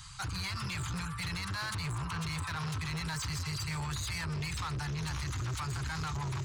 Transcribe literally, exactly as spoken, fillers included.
Eny ny olom-pirenena ny vondron'ny fiarahamonim-pirenena C C C O C amin'ny fandaniana teto fanjakana roa